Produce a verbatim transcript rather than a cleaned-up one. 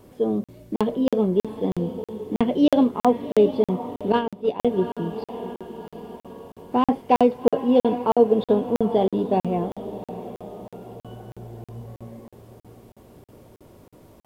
nach ihrem Wissen, nach ihrem Auftreten war sie allwissend. Was galt vor ihren Augen schon unser lieber Herr?